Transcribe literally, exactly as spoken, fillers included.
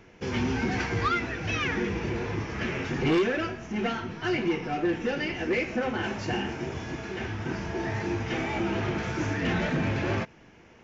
E ora si va all'indietro, attenzione, retromarcia.